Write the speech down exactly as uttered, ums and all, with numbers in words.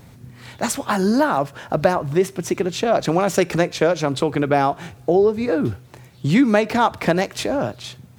That's what I love about this particular church. And when I say Connect Church, I'm talking about all of you. You make up Connect Church.